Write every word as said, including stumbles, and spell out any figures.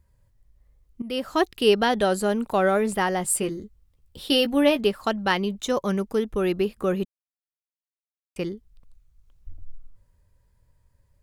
দেশত কেইবা ডজন কৰৰ জাল আছিল, সেইবোৰে দেশত বাণিজ্য অনুকূল পৰিৱেশ গঢ়ি তুলিছিল।